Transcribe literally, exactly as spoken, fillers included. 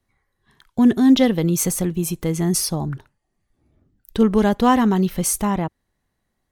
Un înger venise să-l viziteze în somn. Tulburătoarea manifestare